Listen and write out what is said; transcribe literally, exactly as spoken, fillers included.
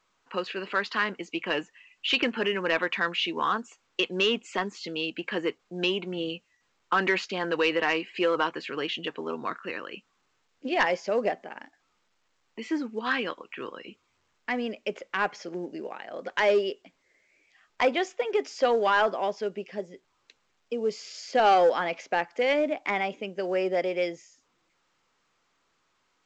post for the first time is because she can put it in whatever terms she wants. It made sense to me because it made me understand the way that I feel about this relationship a little more clearly. Yeah, I so get that. This is wild, Julie. I mean, it's absolutely wild. I I just think it's so wild also because it was so unexpected, and I think the way that it is